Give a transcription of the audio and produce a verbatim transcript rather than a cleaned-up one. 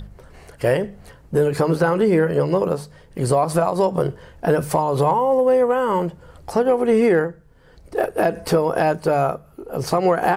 Okay? Then it comes down to here, and you'll notice exhaust valve's open, and it follows all the way around, clear over to here, at, at, till, at uh, somewhere